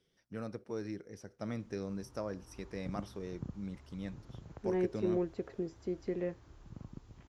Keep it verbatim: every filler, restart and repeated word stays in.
Yo no te puedo decir exactamente dónde estaba el siete de marzo de mil quinientos, porque tú Найти no me... мультик «Мстители».